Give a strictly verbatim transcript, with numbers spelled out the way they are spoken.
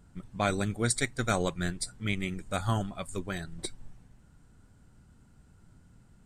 by linguistic development meaning the home of the wind.